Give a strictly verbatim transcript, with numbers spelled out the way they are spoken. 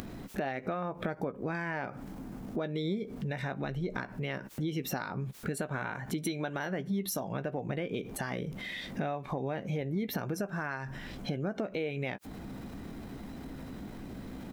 แต่ก็ปรากฏว่าวันนี้นะครับวันที่อัดเนี่ยยี่สิบสามพฤษภาจริงๆมันมาตั้งแต่ยี่สิบสองแต่ผมไม่ได้เอะใจเออผมว่าเห็นยี่สิบสามพฤษภาเห็นว่าตัวเองเนี่ย